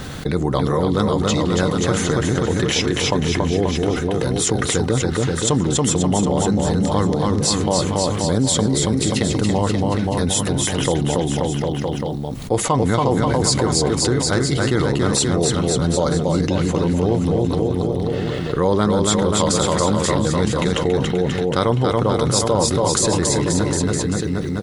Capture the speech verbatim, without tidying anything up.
eller hvordan rollen av tydelighet forfølger og til slutt fanger den sortkledde som lot som om han var en venn av Armens far, men som ikke kjente Marl, en stor trollmann. Å fange halvmenneske Walter er ikke Rollens mål, men bare en middel for å nå målet. Roland ønsker å ta seg fram fra det mørke tårn, der han håper at den stadig aksellerer.